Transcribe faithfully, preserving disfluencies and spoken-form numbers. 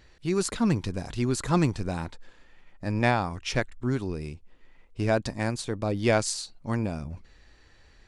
He was coming to that, he was coming to that, and now, checked brutally, he had to answer by yes or no.